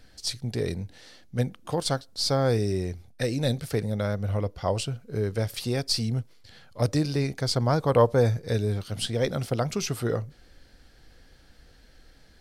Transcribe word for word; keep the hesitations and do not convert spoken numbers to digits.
artiklen derinde. Men kort sagt, så øh, er en af anbefalingerne, at man holder pause øh, hver fjerde time. Og det lægger sig meget godt op af, af reglerne for langturschauffører.